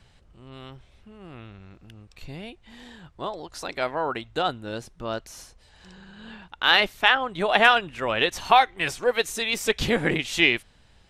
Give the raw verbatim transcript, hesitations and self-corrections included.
Mm-hmm. Okay. Well, looks like I've already done this, but I found your android. It's Harkness, Rivet City Security Chief.